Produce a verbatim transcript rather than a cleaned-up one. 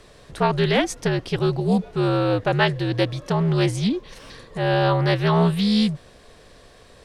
Territoire de l'Est euh, qui regroupe euh, pas mal de- d'habitants de Noisy. Euh, on avait envie